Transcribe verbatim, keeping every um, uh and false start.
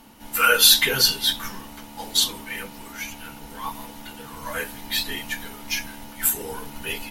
Vasquez's group also ambushed and robbed an arriving stagecoach before making